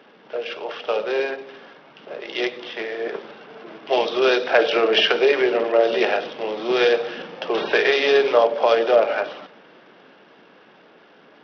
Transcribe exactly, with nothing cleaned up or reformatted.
درش افتاده یک موضوع تجربه شده بین‌المللی هست، موضوع توسعه ناپایدار هست.